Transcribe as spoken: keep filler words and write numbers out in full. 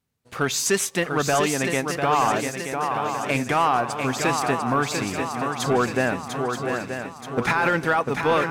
persistent, persistent rebellion against God, against God and God's and persistent God's mercy, mercy toward them. Toward them. The pattern throughout the book